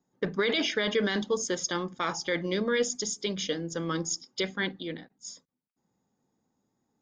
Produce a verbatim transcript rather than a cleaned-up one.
The British regimental system fostered numerous distinctions amongst different units.